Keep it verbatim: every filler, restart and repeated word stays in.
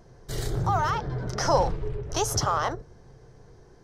All right, cool. This time,